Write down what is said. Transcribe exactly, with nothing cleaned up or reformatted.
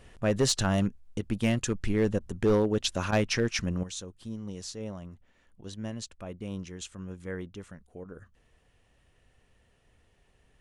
By this time, it began to appear that the bill which the High Churchmen were so keenly assailing was menaced by dangers from a very different quarter.